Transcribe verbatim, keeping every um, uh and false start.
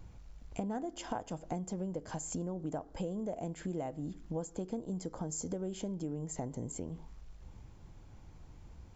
Another charge of entering the casino without paying the entry levy was taken into consideration during sentencing.